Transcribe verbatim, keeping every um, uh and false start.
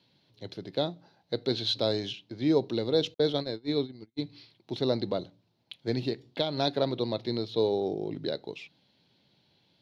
επιθετικά. Έπαιζε στα δύο πλευρές, παίζανε δύο δημιουργοί που θέλαν την μπάλα. Δεν είχε καν άκρα με τον Μαρτίνεθ ο Ολυμπιακός.